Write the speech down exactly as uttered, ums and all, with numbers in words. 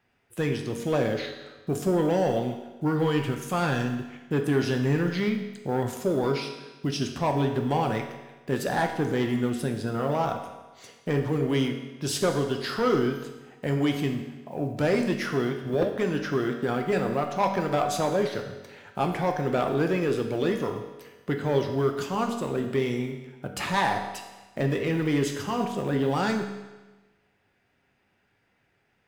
things of the flesh, before long, we're going to find that there's an energy or a force, which is probably demonic, that's activating those things in our life. And when we discover the truth and we can obey the truth, walk in the truth, now again, I'm not talking about salvation. I'm talking about living as a believer, because we're constantly being attacked and the enemy is constantly lying